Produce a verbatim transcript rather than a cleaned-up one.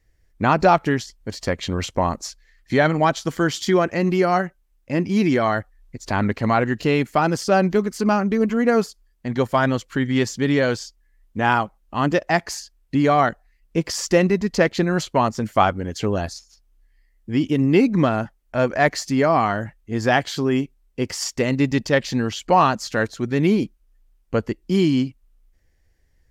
Not doctors, but detection response. If you haven't watched the first two on N D R and E D R, it's time to come out of your cave, find the sun, go get some Mountain Dew and Doritos, and go find those previous videos. Now, on to X D R, extended detection and response in five minutes or less. The enigma of X D R is actually extended detection and response starts with an E, but the E